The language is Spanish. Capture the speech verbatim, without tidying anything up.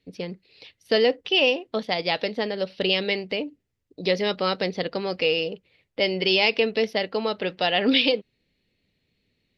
atención. Solo que, o sea, ya pensándolo fríamente, yo se me pongo a pensar como que tendría que empezar como a prepararme